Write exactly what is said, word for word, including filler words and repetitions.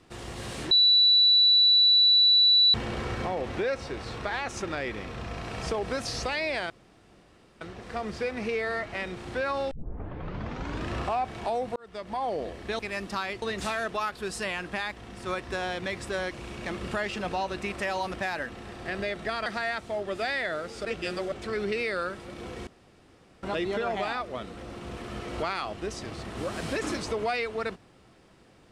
Oh, this is fascinating. So this sand comes in here and fills up over the mold. Fill it in tight, fill the entire box with sand, packed so it uh, makes the impression of all the detail on the pattern. And they've got a half over there, so they get through here. They the fill that one. Wow, this is this is the way it would have